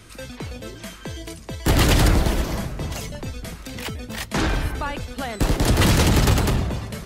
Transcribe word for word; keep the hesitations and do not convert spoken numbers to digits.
Spike planted.